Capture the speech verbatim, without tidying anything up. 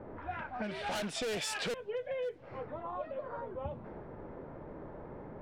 And Francis took